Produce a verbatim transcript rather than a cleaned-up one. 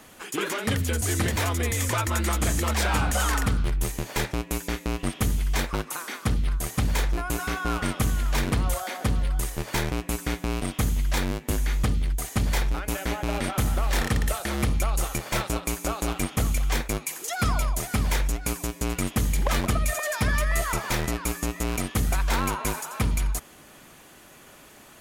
Even if you see me coming, bad man not take no chance. No, no. And them a dozen, dozen, dozen, dozen,